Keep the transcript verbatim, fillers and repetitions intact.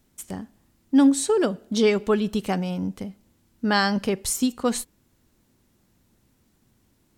non solo geopoliticamente, ma anche psicos